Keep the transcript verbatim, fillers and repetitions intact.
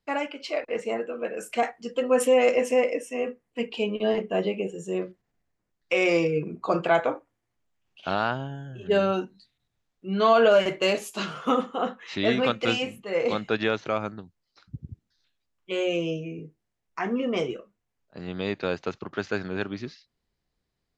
Caray, qué chévere, ¿cierto? Pero es que yo tengo ese, ese, ese pequeño detalle que es ese eh, contrato y Ah, yo no lo detesto. Es sí, muy ¿cuánto, triste. cuánto llevas trabajando? Eh, Año y medio. Año y medio, ¿y todavía estás por prestación de servicios?